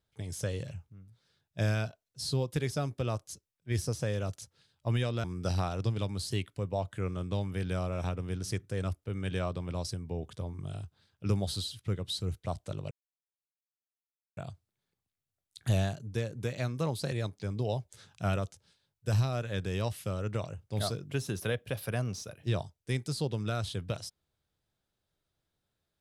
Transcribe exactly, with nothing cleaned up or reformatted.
säger. Mm. Eh, så till exempel att vissa säger att ja, men jag lämnar det här, de vill ha musik på i bakgrunden, de vill göra det här, de vill sitta i en öppen miljö, de vill ha sin bok, de, eh, eller de måste plugga på surfplatta eller vad det är. Eh, det, det enda de säger egentligen då är att det här är det jag föredrar. De ja, säger, precis, det är preferenser. Ja, det är inte så de lär sig bäst.